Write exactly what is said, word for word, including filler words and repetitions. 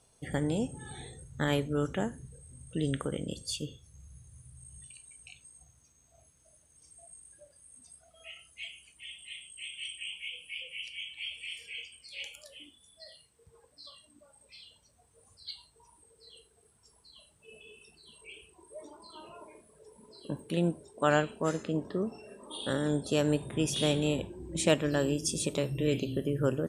এখানে আইব্রোটা ক্লিন করে নিচ্ছি। ক্লিন করার পর কিন্তু যে আমি ক্রিস লাইনে শ্যাডো লাগিয়েছি সেটা একটু এদিক ওদিক হলো,